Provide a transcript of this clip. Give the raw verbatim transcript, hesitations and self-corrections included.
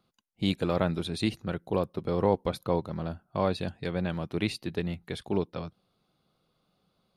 Hiigelarenduse sihtmärk ulatub Euroopast kaugemale, Aasia ja Venemaa turistideni, kes kulutavad.